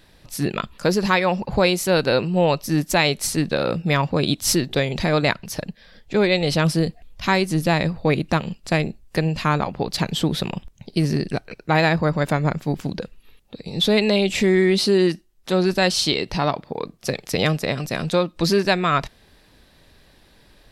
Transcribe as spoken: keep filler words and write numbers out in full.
字嘛，可是他用灰色的墨字再次的描绘一次，等于他有两层，就有点像是他一直在回荡，在跟他老婆阐述什么，一直来来来回回反反复复的。对，所以那一区是就是在写他老婆怎怎样怎样怎样，就不是在骂他。